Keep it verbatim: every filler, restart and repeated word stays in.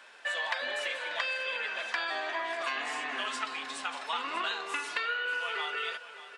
So I would say if you want to feel it, that's how notice how we just have a lot less going on the